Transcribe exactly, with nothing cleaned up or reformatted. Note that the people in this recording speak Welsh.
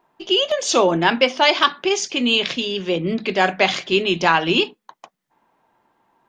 I gyd yn sôn am bethau hapus cyn i chi fynd gyda'r bechgyn i dalu.